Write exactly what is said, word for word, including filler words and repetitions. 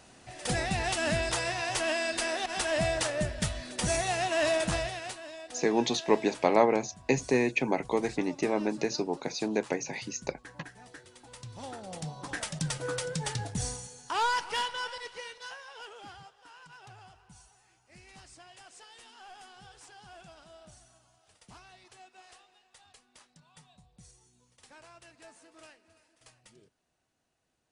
Según sus propias palabras, este hecho marcó definitivamente su vocación de paisajista.